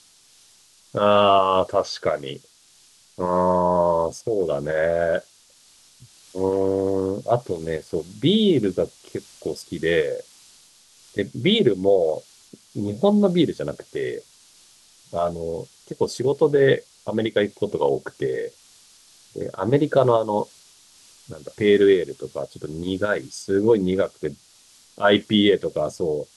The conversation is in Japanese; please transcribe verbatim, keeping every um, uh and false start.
ああ、確かに。ああ、そうだね。うーん。あとね、そう、ビールが結構好きで、で、ビールも、日本のビールじゃなくて、あの、結構仕事でアメリカ行くことが多くて、で、アメリカのあの、なんだ、ペールエールとか、ちょっと苦い、すごい苦くて、アイピーエー とか、そう、